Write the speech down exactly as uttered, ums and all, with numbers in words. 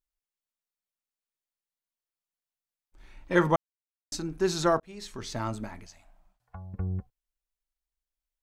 Hey everybody, this is our piece for Sounds Magazine.